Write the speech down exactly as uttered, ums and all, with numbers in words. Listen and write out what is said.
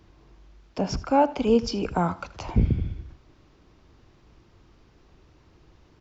тоска третий акт